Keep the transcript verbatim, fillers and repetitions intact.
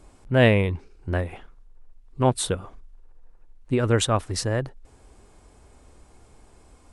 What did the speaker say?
Nay, nay, not so, the other softly said.